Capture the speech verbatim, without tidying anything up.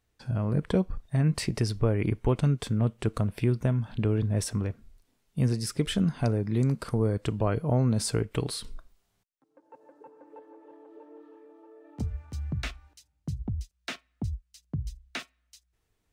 uh, laptop, and it is very important not to confuse them during assembly. In the description I'll add link where to buy all necessary tools.